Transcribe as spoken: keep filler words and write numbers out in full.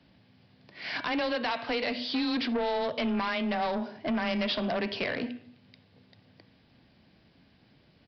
I know that that played a huge role in my no and my initial no to Carrie.